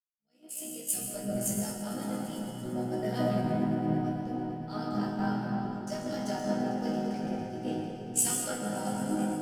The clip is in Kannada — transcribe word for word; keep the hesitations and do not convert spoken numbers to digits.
ವಯಸ್ಸಿಗೆ ಸಂಬಂಧಿಸಿದ ಅವನತಿ ಅಥವಾ ಬದಲಾವಣೆಗಳು ಮತ್ತು ಆಘಾತ ಜನ್ಮಜಾತ ವೈಪರೀತ್ಯಗಳೊಂದಿಗೆ ಸಂಪರ್ಕ